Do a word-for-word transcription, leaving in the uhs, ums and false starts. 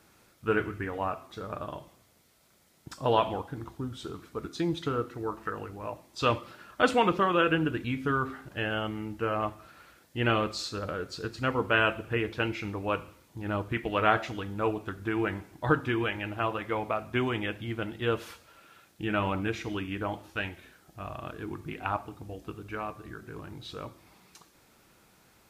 that it would be a lot uh, a lot more conclusive, but it seems to, to work fairly well. So I just wanted to throw that into the ether, and uh, you know, it's uh, it's it's never bad to pay attention to what, you know, people that actually know what they're doing are doing and how they go about doing it, even if, you know, initially you don't think uh, it would be applicable to the job that you're doing. So